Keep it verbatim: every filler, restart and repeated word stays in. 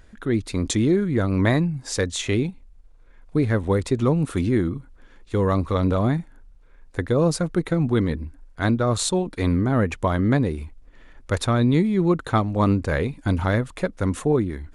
"Greeting to you, young men," said she. "We have waited long for you, your uncle and I. The girls have become women, and are sought in marriage by many, but I knew you would come one day, and I have kept them for you."